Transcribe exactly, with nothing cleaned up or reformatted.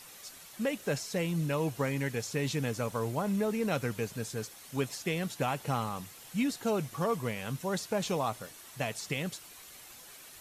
Make the same no-brainer decision as over one million other businesses with Stamps dot com. Use code PROGRAM for a special offer. That's Stamps.